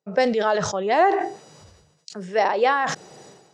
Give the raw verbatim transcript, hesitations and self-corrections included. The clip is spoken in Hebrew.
בין דירה לכל ילד, והיה